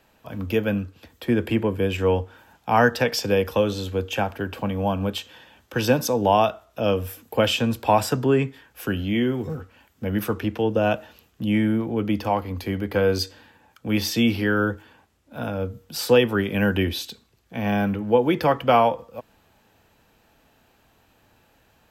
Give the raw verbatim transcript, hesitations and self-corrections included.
I'm given to the people of Israel. Our text today closes with chapter twenty-one, which presents a lot of questions possibly for you or maybe for people that you would be talking to, because we see here uh, slavery introduced. And what we talked about